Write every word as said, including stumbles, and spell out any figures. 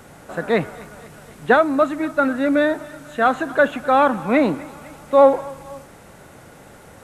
सके। जब मजहबी तंजीमें सियासत का शिकार हुई तो